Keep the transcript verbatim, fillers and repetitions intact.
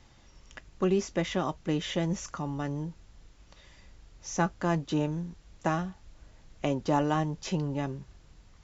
Police Special Operations Command Sakra Jetty and Jalan Chengam